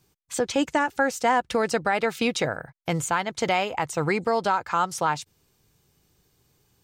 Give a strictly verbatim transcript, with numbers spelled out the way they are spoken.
So take that first step towards a brighter future and sign up today at Cerebral.com slash